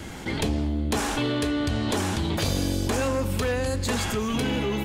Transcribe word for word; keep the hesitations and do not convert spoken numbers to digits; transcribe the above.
Well, I've read just a little